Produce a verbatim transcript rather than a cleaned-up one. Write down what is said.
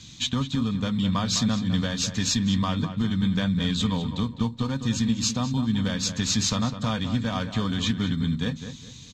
dört yılında Mimar Sinan Üniversitesi Mimarlık Bölümünden mezun oldu. Doktora tezini İstanbul Üniversitesi Sanat Tarihi ve Arkeoloji Bölümünde,